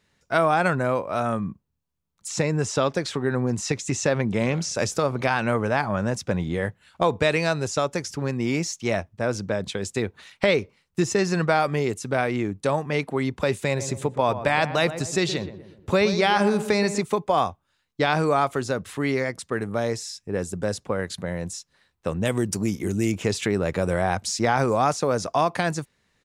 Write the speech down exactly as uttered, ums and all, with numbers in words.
Oh, I don't know. Um, saying the Celtics were going to win sixty-seven games. I still haven't gotten over that one. That's been a year. Oh, betting on the Celtics to win the East? Yeah, that was a bad choice too. Hey, this isn't about me. It's about you. Don't make where you play fantasy, fantasy football, football a bad, bad life, life decision. decision. Play, play Yahoo, Yahoo Fantasy Football. Yahoo offers up free expert advice. It has the best player experience. They'll never delete your league history like other apps. Yahoo also has all kinds of